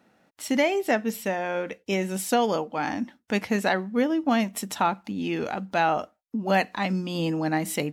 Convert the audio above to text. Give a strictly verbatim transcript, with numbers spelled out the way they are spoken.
Today's episode is a solo one because I really wanted to talk to you about what I mean when I say